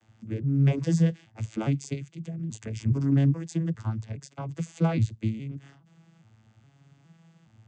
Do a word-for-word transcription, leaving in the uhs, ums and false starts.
meant as a, a flight safety demonstration, but remember it's in the context of the flight being